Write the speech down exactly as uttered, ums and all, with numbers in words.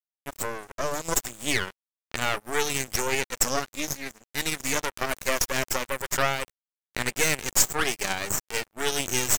for oh, almost a year, and I really enjoy it. It's a lot easier than any of the other podcast apps I've ever tried. And again, it's free, guys. It really is